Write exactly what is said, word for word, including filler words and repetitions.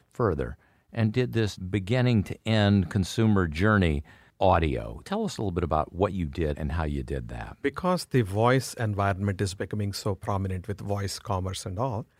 further and did this beginning-to-end consumer journey audio. Tell us a little bit about what you did and how you did that. Because the voice environment is becoming so prominent with voice commerce and all,